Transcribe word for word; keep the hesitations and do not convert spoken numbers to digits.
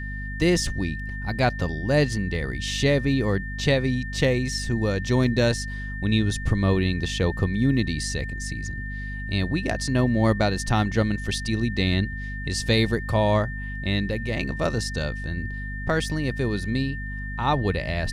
This week, I got the legendary Chevy or Chevy Chase, who uh, joined us when he was promoting the show Community's second season. And we got to know more about his time drumming for Steely Dan, his favorite car, and a gang of other stuff. And personally, if it was me, I would have asked